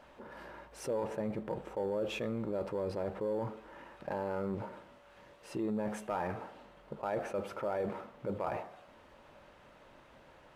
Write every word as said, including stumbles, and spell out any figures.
So thank you for watching. That was iPro, and see you next time. Like, subscribe, goodbye.